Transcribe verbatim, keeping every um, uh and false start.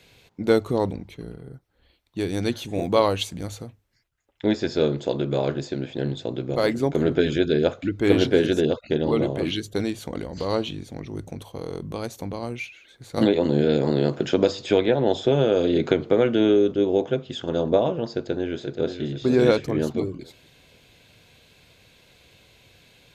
D'accord, donc il y, y en a qui vont au barrage, c'est bien ça. Oui, c'est ça, une sorte de barrage, les seizièmes de finale, une sorte de Par barrage. Comme exemple, le P S G d'ailleurs, qui- le comme le P S G, P S G c'est- d'ailleurs qui est allé en ouais, le barrage. P S G cette année, ils sont allés en barrage, ils ont joué contre euh, Brest en barrage, c'est ça? Oui, on a eu, on a eu un peu de choix. Bah, si tu regardes en soi, euh, il y a quand même pas mal de, de gros clubs qui sont allés en barrage hein, cette année. Je sais pas si, si Ouais, y tu a- avais attends, suivi un peu. laisse-moi laisse